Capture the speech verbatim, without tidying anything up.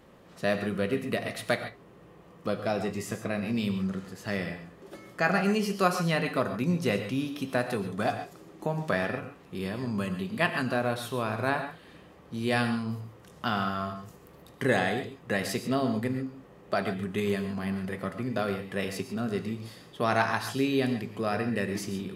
Saya pribadi tidak expect bakal jadi sekeren ini menurut saya. Karena ini situasinya recording, jadi kita coba compare ya, membandingkan antara suara yang uh, dry, dry signal, mungkin Pak De Bude yang main recording tahu ya, dry signal, jadi suara asli yang dikeluarin dari si